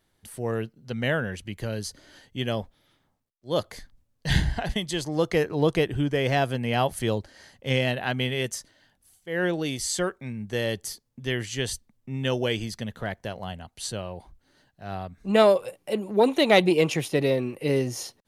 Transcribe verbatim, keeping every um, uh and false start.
for the Mariners because, you know, look, I mean, just look at look at who they have in the outfield, and I mean, it's fairly certain that there's just no way he's going to crack that lineup. So, um, no, and one thing I'd be interested in is